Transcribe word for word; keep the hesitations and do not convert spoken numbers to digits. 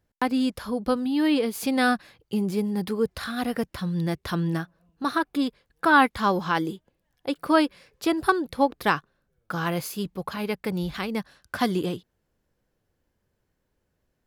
ꯒꯥꯔꯤ ꯊꯧꯕ ꯃꯤꯑꯣꯏ ꯑꯁꯤꯅ ꯏꯟꯖꯤꯟ ꯑꯗꯨ ꯊꯥꯔꯒ ꯊꯝꯅ ꯊꯝꯅ ꯃꯍꯥꯛꯀꯤ ꯀꯥꯔ ꯊꯥꯎ ꯍꯥꯜꯂꯤ꯫ ꯑꯩꯈꯣꯏ ꯆꯦꯟꯐꯝ ꯊꯣꯛꯇ꯭ꯔꯥ? ꯀꯥꯔ ꯑꯁꯤ ꯄꯣꯈꯥꯏꯔꯛꯀꯅꯤ ꯍꯥꯏꯅ ꯈꯜꯂꯤ ꯑꯩ꯫